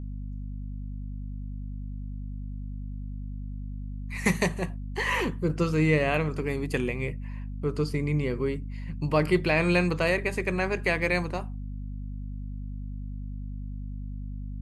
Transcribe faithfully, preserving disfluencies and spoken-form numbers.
फिर तो सही है यार, फिर तो कहीं भी चल लेंगे। फिर तो सीन ही नहीं है कोई। बाकी प्लान व्लान बता यार, कैसे करना है, फिर क्या करें बता।